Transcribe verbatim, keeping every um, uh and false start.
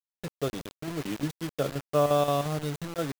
이제 꿈을 이루시지 않을까 하는 생각이